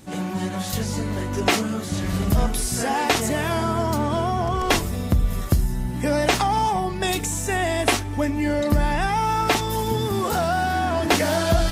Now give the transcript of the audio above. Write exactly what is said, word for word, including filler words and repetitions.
And when I'm stressing like the world's turning upside down, girl, it all makes sense when you're around.